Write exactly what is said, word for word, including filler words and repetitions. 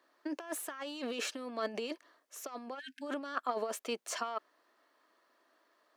सन्त साई विष्णु मन्दिर सम्बलपुरमा अवस्थित छ।